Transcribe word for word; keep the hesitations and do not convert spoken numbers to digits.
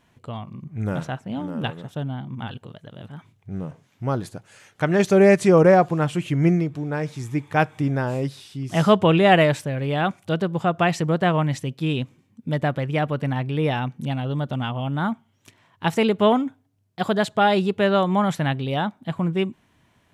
ναι, ασταθειών. Ναι, εντάξει, ναι. Αυτό είναι άλλη κουβέντα βέβαια. Ναι. Μάλιστα. Καμιά ιστορία έτσι ωραία που να σου έχει μείνει, που να έχεις δει κάτι, να έχεις... Έχω πολύ ωραία ιστορία. Τότε που είχα πάει στην πρώτη αγωνιστική με τα παιδιά από την Αγγλία για να δούμε τον αγώνα. Αυτοί λοιπόν, έχοντας πάει γήπεδο μόνο στην Αγγλία, έχουν δει